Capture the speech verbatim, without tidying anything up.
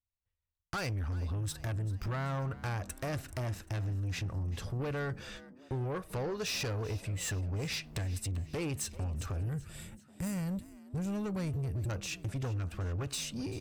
I am your humble host, Evan Brown, at F F Evolution on Twitter, or follow the show if you so wish, Dynasty Debates on Twitter. And there's another way you can get in touch if you don't have Twitter, which